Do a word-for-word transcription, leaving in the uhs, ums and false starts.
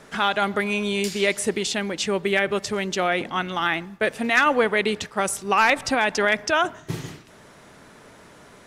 hard on bringing you the exhibition, which you'll be able to enjoy online. But for now, we're ready to cross live to our director.